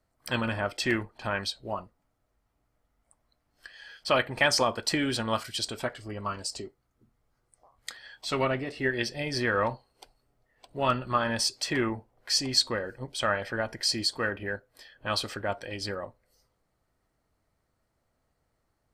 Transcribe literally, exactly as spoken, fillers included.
I'm going to have two times one. So I can cancel out the twos, I'm left with just effectively a minus two. So what I get here is a zero, one minus two xc squared. Oops, sorry, I forgot the xc squared here. I also forgot the a zero.